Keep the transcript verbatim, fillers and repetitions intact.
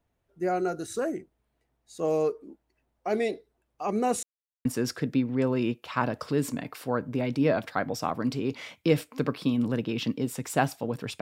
they are not the same. So, I mean, I'm not could be really cataclysmic for the idea of tribal sovereignty if the Burkina litigation is successful with respect